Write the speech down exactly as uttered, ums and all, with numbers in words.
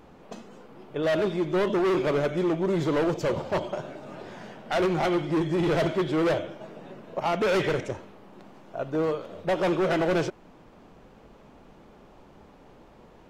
ilaa ninkii dooda weyn qabay haddii la gurigiisa loogu tago cali maxamed geedi iyo halka joogaan waxaa dhici karta haddii dhaqanka waxay noqonaysaa